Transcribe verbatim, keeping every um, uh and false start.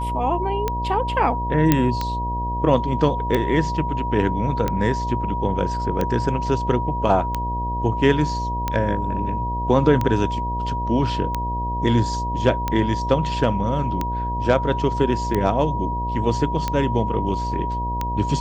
forma e tchau, tchau. É isso. Pronto, então, e- esse tipo de pergunta, nesse tipo de conversa que você vai ter, você não precisa se preocupar, porque eles, é, quando a empresa te, te puxa, eles já eles estão te chamando já para te oferecer algo que você considere bom para você.